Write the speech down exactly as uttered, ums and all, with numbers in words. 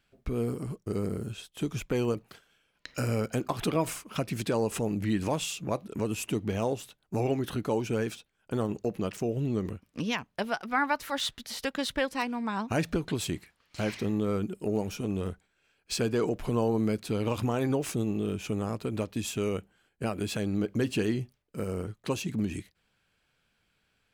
Uh, uh, stukken spelen. Uh, en achteraf gaat hij vertellen van wie het was, wat, wat het stuk behelst, waarom hij het gekozen heeft. En dan op naar het volgende nummer. Ja, maar wat voor sp- stukken speelt hij normaal? Hij speelt klassiek. Hij heeft een, uh, onlangs een uh, cd opgenomen met uh, Rachmaninov, een uh, sonate. Dat is, uh, ja, dat zijn métier, uh, klassieke muziek.